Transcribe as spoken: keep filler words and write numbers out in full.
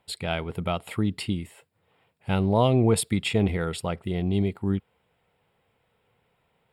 this guy with about three teeth and long wispy chin hairs like the anemic root.